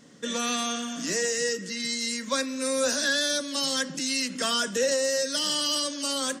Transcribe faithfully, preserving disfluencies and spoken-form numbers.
ये जीवन है माटी का ढेला।